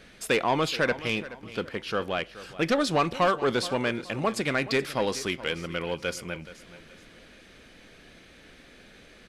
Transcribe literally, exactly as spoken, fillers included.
They almost try to paint the picture of like, like there was one part where this woman, and once again, I did fall asleep in the middle of this, and then